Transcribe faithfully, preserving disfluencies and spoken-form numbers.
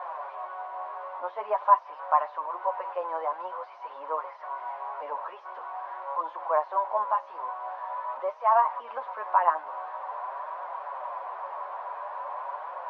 No sería fácil para su grupo pequeño de amigos y seguidores, pero Cristo, con su corazón compasivo, deseaba irlos preparando